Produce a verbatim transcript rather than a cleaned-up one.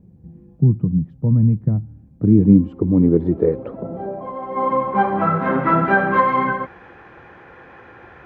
kulturnih spomenika pri Rimskom univerzitetu.